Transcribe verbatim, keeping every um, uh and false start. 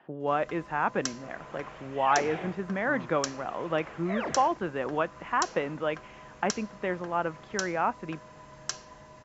what is happening there? Like, why isn't his marriage going well? Like, whose fault is it? What happened? Like, I think that there's a lot of curiosity